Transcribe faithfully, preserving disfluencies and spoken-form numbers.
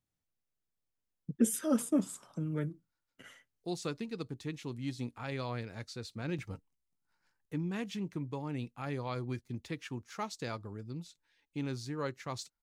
そうそうそう、ほんまに。Also, think of the potential of using A I in access management. Imagine combining A I with contextual trust algorithms in a zero trust